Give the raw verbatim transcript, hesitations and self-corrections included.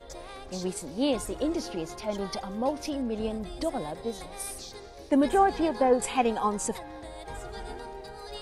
In recent years, the industry has turned into a multi-million dollar business. The majority of those heading on